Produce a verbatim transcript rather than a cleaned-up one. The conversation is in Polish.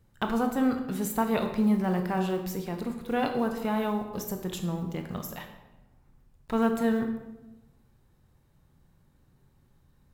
A poza tym wystawia opinie dla lekarzy, psychiatrów, które ułatwiają estetyczną diagnozę. Poza tym